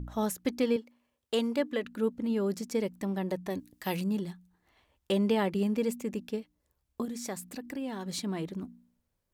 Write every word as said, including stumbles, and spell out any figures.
ഹോസ്പിറ്റലിൽ എൻറെ ബ്ലഡ് ഗ്രൂപ്പിന് യോജിച്ച രക്തം കണ്ടെത്താൻ കഴിഞ്ഞില്ല. എൻറെ അടിയന്തിര സ്ഥിതിക്ക് ഒരു ശസ്ത്രക്രിയ ആവശ്യമായിരുന്നു.